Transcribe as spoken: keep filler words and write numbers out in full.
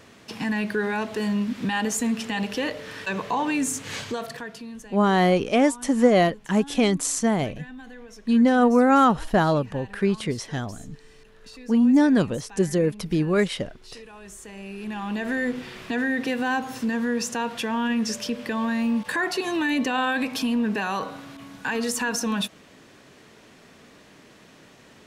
And I grew up in Madison, Connecticut. I've always loved cartoons. Why, as to that, I can't say. You know, we're all fallible creatures, Helen. We none of us deserve to be worshipped. She would always say, you know, never, never give up, never stop drawing, just keep going. Cartoon My Dog came about. I just have so much